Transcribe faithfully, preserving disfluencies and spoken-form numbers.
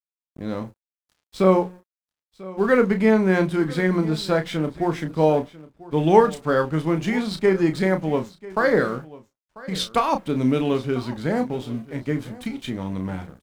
You know. So, so we're going to begin then to examine this section, a portion called the Lord's Prayer, because when Jesus gave the example of prayer, he stopped in the middle of his examples and, and gave some teaching on the matter.